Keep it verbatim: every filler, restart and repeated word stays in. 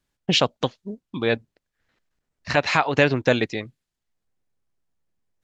شطفه بجد. خد حقه تالت ومتلت يعني.